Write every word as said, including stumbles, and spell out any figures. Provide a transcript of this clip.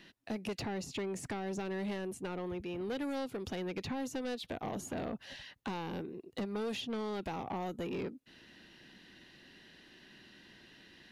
uh, guitar string scars on her hands, not only being literal from playing the guitar so much, but also um, emotional about all the